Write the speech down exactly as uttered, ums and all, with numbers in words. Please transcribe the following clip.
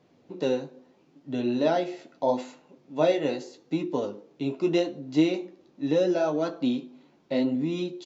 The life of various people, including J. Lelawati and V.